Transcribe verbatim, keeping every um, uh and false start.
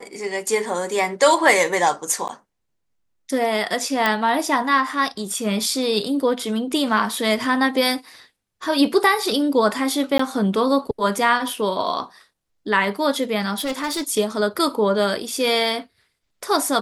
这个街头的店都会味道不错。对，而且马来西亚那它以前是英国殖民地嘛，所以它那边它也不单是英国，它是被很多个国家所来过这边的，所以它是结合了各国的一些特色